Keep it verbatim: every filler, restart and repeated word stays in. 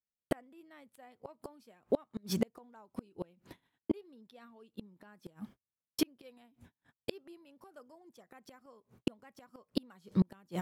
但恁爱知，我讲啥，我毋是咧讲漏开话。你物件互伊，伊毋敢食，真经诶。伊明明看到阮食甲遮好，用甲遮好，伊嘛是毋敢食。